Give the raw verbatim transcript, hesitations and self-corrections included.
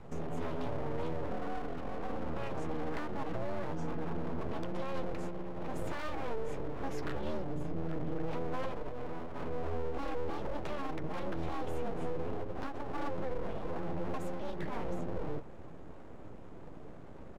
Saya ingin that's other words and games, the silence, the screams, and then their magnetic blank faces, otherworldly, the speakers.